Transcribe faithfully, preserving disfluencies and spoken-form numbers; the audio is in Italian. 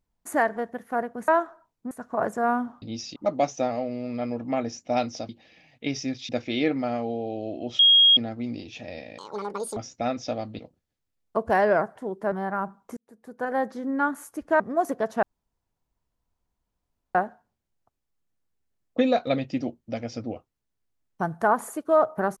Serve per fare questa questa cosa? Benissimo, ma basta una normale stanza esercita ferma o o quindi c'è una normalissima stanza va bene. Okay, allora tu camera, t t tutta la ginnastica, musica c'è? Eh? Quella la metti tu da casa tua. Fantastico, però